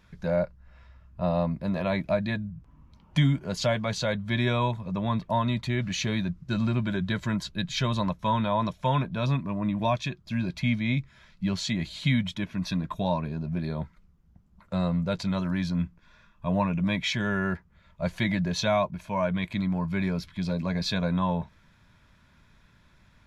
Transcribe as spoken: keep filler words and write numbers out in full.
like that. Um, and then I, I did do a side-by-side video of the ones on YouTube to show you the, the little bit of difference it shows on the phone. Now on the phone it doesn't, but when you watch it through the T V, you'll see a huge difference in the quality of the video. Um, that's another reason I wanted to make sure I figured this out before I make any more videos, because I, like I said, I know